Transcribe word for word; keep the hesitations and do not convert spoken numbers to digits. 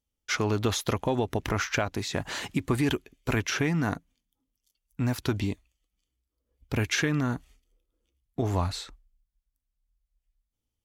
вирішили достроково попрощатися. І, повір, причина не в тобі. Причина у вас.